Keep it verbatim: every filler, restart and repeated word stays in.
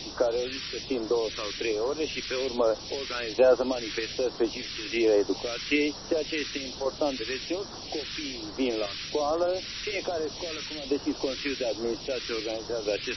care există timp două sau trei ore și pe urmă organizează manifestări specifice zilei educației, ceea ce este important de reținut. Copiii vin la școală, fiecare școală, cum a decis Consiliul de Administrație, organizează acest